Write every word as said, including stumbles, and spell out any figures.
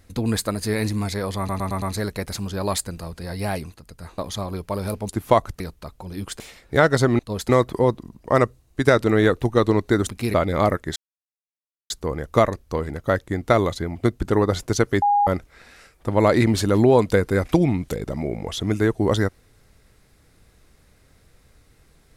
Tunnistan, että siihen ensimmäiseen osaan on selkeitä semmoisia lastentauteja jäi, mutta tätä osaa oli jo paljon helpompi faktiottaa, kun oli yksi. Ja aikaisemmin toista. No, oot, oot aina pitäytynyt ja tukeutunut tietysti kirjaan ja arkistoon ja karttoihin ja kaikkiin tällaisiin, mutta nyt pitää ruveta sitten sepittämään tavallaan ihmisille luonteita ja tunteita muun muassa. Miltä joku asia